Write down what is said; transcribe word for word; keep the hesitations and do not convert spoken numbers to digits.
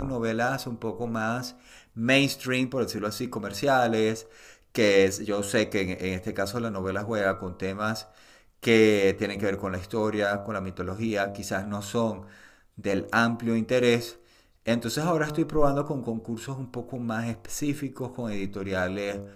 novelas un poco más mainstream, por decirlo así, comerciales, que es, yo sé que en, en este caso la novela juega con temas que tienen que ver con la historia, con la mitología, quizás no son del amplio interés. Entonces ahora estoy probando con concursos un poco más específicos, con editoriales